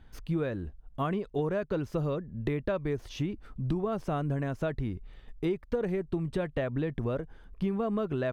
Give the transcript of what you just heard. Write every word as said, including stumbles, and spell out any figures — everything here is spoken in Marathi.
एसक्यूएल आणि ओरॅकलसह डेटाबेसशी दुवा सांधण्यासाठी एकतर हे तुमच्या टॅब्लेटवर किंवा मग लॅपटॉपवर